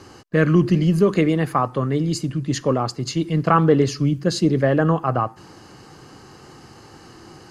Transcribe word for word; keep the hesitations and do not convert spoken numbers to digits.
Per l'utilizzo che viene fatto negli istituti scolastici, entrambe le suite si rivelano adatte.